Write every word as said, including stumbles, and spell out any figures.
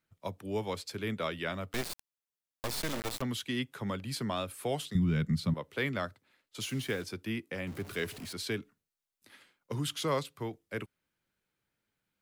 og bruger vores talenter og hjerner bedst. Og selvom der så måske ikke kommer lige så meget forskning ud af den, som var planlagt, så synes jeg altså, at det er en bedrift i sig selv. Og husk så også på, at